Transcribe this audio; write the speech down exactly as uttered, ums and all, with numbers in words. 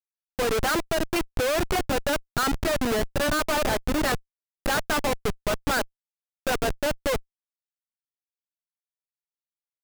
परिणाम करपी चडशे घटक आमच्या नियंत्रणा भायर आशिल्ल्यान जाता हो खुसपटमार प्रबंधक